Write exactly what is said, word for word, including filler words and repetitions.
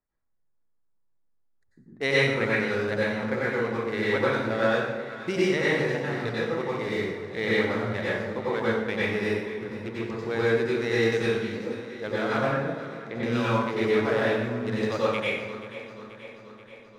Es correcto, también correcto, porque, bueno, la verdad, sí, sí, es entenderlo porque, eh, bueno, ya un poco pues, depende de de qué tipo de de de servicio, de alguna manera, en lo que para él tiene eso